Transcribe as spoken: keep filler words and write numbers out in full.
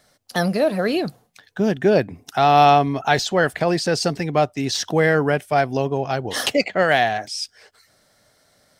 I'm good. How are you? Good, good. Um, I swear, if Kelly says something about the square Red five logo, I will kick her ass.